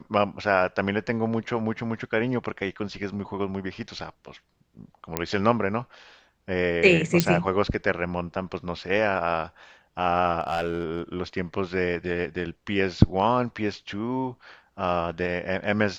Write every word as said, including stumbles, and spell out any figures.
Vam- o sea, también le tengo mucho, mucho, mucho cariño porque ahí consigues muy juegos muy viejitos, o sea, pues, como lo dice el nombre, ¿no? Sí, Eh, o sí, sea, sí. juegos que te remontan, pues, no sé, a, a- a los tiempos de, de- del P S uno, P S dos, ah, de M S,